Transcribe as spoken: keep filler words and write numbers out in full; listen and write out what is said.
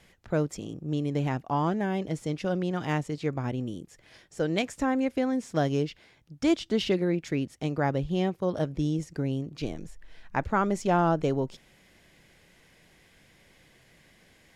protein, meaning they have all nine essential amino acids your body needs. So next time you're feeling sluggish, ditch the sugary treats and grab a handful of these green gems. I promise y'all they will